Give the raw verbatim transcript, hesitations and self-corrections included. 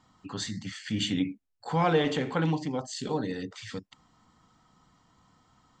così difficili. Quale, cioè, quale motivazione ti fa